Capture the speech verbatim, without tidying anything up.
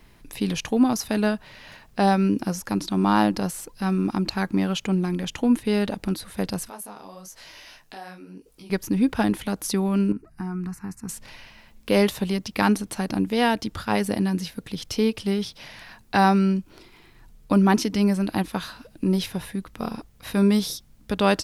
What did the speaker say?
viele Stromausfälle. Ähm, also es ist ganz normal, dass ähm, am Tag mehrere Stunden lang der Strom fehlt. Ab und zu fällt das Wasser aus. Ähm, hier gibt es eine Hyperinflation. Ähm, das heißt, das Geld verliert die ganze Zeit an Wert. Die Preise ändern sich wirklich täglich. Ähm, und manche Dinge sind einfach nicht verfügbar. Für mich bedeutet